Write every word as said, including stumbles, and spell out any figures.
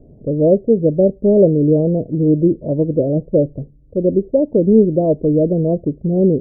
Povoljstvo za bar pola miliona ljudi ovog dela sveta. Kada bi svako od njih dao po jedan novčić meni,